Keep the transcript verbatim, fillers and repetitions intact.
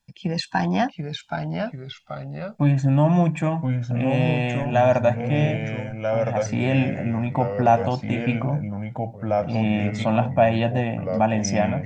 aquí de España. Aquí de España. Aquí de España. Pues no mucho. Pues no eh, mucho. La verdad es que eh, la verdad pues así el, el único plato típico el, el único plato eh, típico son las paellas de valencianas.